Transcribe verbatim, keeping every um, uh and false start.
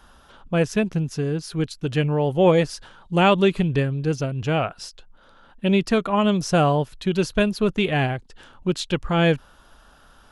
by sentences which the general voice loudly condemned as unjust, and he took on himself to dispense with the act which deprived